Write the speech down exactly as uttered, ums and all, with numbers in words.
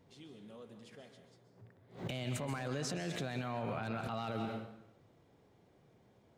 You and no other distractions. And for my listeners, because I know a lot of